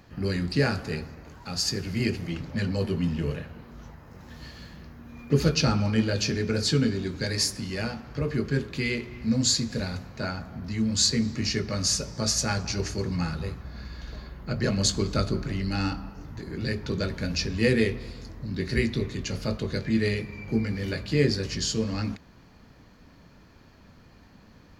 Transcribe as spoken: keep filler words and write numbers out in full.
lo aiutiate a servirvi nel modo migliore. Lo facciamo nella celebrazione dell'Eucarestia proprio perché non si tratta di un semplice passaggio formale. Abbiamo ascoltato prima, letto dal cancelliere, un decreto che ci ha fatto capire come nella Chiesa ci sono anche